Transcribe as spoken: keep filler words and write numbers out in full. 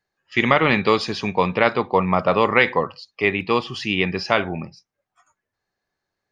Firmaron entonces un contrato con Matador Records, que editó sus siguientes álbumes.